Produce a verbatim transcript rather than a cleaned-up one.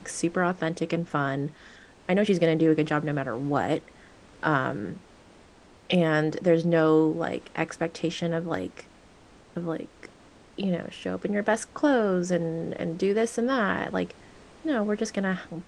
super authentic and fun. I know she's going to do a good job no matter what. Um, and there's no like expectation of like, of like, you know, show up in your best clothes and, and do this and that. Like, no, we're just going to